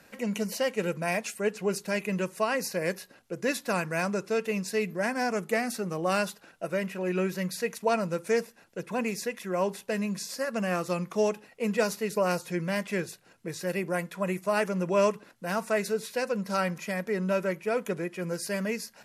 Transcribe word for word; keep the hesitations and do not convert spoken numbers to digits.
In consecutive match, Fritz was taken to five sets, but this time round the thirteen seed ran out of gas in the last, eventually losing six one in the fifth, the twenty-six-year-old spending seven hours on court in just his last two matches. Musetti, ranked twenty-five in the world, now faces seven-time champion Novak Djokovic in the semis